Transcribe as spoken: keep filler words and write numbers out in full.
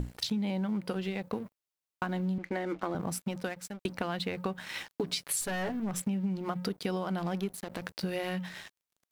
patří nejenom to, že jako pánevním dnem, ale vlastně to, jak jsem říkala, že jako učit se vlastně vnímat to tělo a naladit se, tak to je